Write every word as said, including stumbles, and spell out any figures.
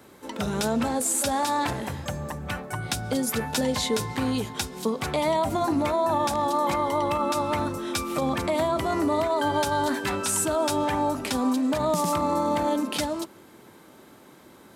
By my side is the place you'll be forevermore, forevermore. So come on, come